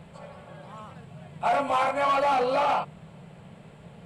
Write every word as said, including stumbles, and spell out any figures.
अरे मारने वाला अल्लाह,